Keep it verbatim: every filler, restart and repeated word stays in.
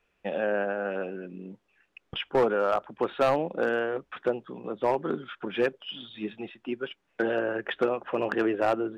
uh, expor à população, uh, portanto, as obras, os projetos e as iniciativas uh, que, estão, que foram realizadas